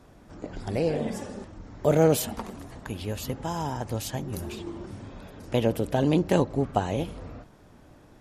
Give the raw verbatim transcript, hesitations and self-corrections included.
Jaleo. Horroroso. Que yo sepa, dos años. Pero totalmente ocupa, ¿eh?